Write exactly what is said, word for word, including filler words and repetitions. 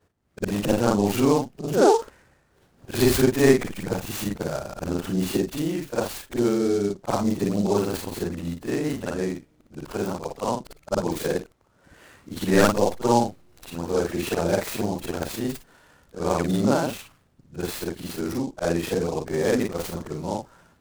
Benjamin, bonjour. Bonjour. J'ai souhaité que tu participes à, à notre initiative parce que parmi tes nombreuses responsabilités, il y en a eu de très importantes à Bruxelles. Et qu'il est important, si on veut réfléchir à l'action antiraciste, d'avoir une image de ce qui se joue à l'échelle européenne et pas simplement